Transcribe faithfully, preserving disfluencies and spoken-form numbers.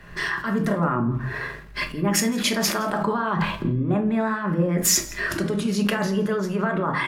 A vytrvám. Jinak se mi včera stala taková nemilá věc. To totiž říká ředitel z divadla.